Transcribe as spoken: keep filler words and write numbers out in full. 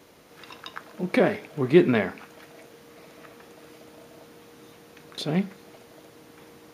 Okay, we're getting there. See?